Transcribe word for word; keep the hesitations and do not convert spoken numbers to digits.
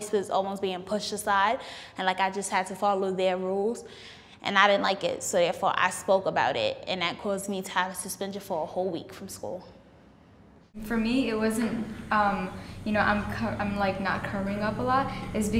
was almost being pushed aside, and like I just had to follow their rules, and I didn't like it, so therefore I spoke about it, and that caused me to have a suspension for a whole week from school. For me, it wasn't, um, you know, I'm, I'm like not covering up a lot. It's